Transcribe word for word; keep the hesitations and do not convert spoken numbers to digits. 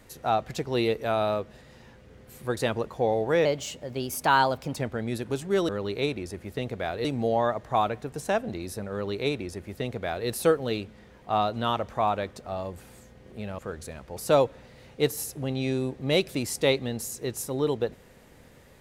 Uh, particularly, uh, for example, at Coral Ridge, the style of contemporary music was really early eighties, if you think about it. It's more a product of the seventies and early eighties, if you think about it. It's certainly uh, not a product of, you know, for example. So it's, when you make these statements, it's a little bit